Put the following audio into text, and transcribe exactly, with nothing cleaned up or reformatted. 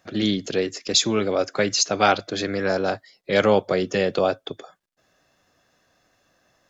liidreid, kes julgevad kaitsta väärtusi, millele Euroopa idee toetub.